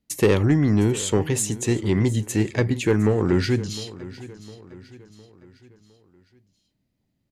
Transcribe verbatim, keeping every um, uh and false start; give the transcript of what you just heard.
mystères lumineux sont récités et médités habituellement le jeudi.